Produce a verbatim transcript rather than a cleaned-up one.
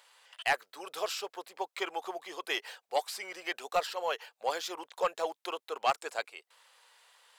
এক দুর্ধর্ষ প্রতিপক্ষের মুখোমুখি হতে বক্সিং রিংয়ে ঢোকার সময় মহেশের উৎকণ্ঠা উত্তরোত্তর বাড়তে থাকে।